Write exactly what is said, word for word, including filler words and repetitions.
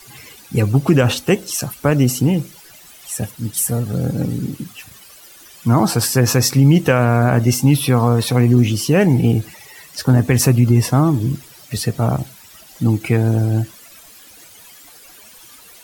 Il y a beaucoup d'architectes qui savent pas dessiner, qui savent, qui savent. Euh, non, ça, ça, ça se limite à, à dessiner sur sur les logiciels, mais est-ce qu'on appelle ça du dessin? Je sais pas. Donc, euh,